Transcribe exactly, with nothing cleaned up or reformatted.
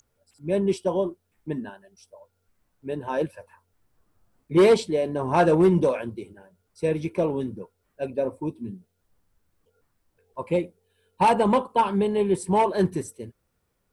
من نشتغل؟ من هنا نشتغل من هاي الفتحه. ليش؟ لانه هذا ويندو عندي هنا، سيرجيكال ويندو اقدر افوت منه. اوكي، هذا مقطع من السمول انتستين.